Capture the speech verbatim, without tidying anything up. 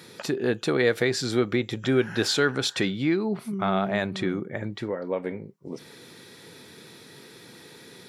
to, uh, to A F Aces would be to do a disservice to you uh, and to and to our loving listeners.